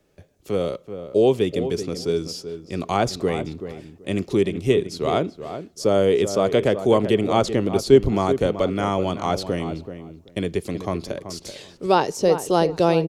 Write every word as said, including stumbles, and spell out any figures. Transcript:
for all vegan businesses in ice cream, and including his, right? So it's like, okay, cool, I'm getting ice cream at the supermarket, but now I want ice cream in a different context. Right, so it's like going